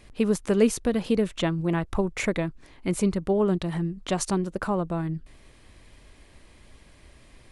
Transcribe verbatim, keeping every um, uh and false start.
He was the least bit ahead of Jim when I pulled trigger and sent a ball into him just under the collarbone.